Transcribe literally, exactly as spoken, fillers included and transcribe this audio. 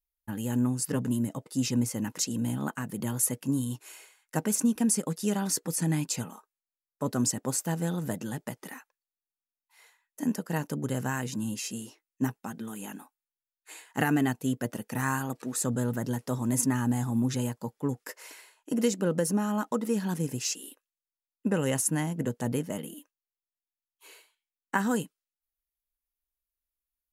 Janu s drobnými obtížemi se napřímil a vydal se k ní. Kapesníkem si otíral spocené čelo. Potom se postavil vedle Petra. Tentokrát to bude vážnější, napadlo Janu. Ramenatý Petr Král působil vedle toho neznámého muže jako kluk, i když byl bezmála o dvě hlavy vyšší. Bylo jasné, kdo tady velí. Ahoj.